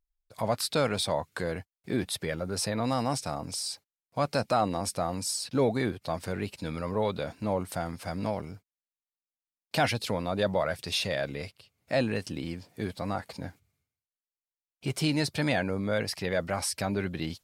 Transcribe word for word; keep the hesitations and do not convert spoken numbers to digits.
av att större saker utspelade sig någon annanstans och att detta annanstans låg utanför riktnummerområde noll fem fem noll. Kanske trånade jag bara efter kärlek eller ett liv utan akne. I tidningens premiärnummer skrev jag braskande rubrik